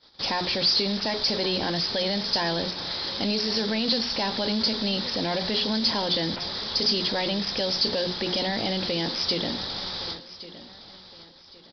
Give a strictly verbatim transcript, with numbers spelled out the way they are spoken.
capture students' activity on a slate and stylus, and uses a range of scaffolding techniques and artificial intelligence to teach writing skills to both beginner and advanced students.